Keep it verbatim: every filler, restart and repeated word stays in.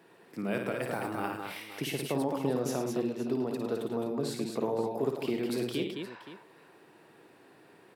Но это, это она. Ты сейчас помог мне, на самом деле, додумать вот эту мою мысль про куртки и рюкзаки.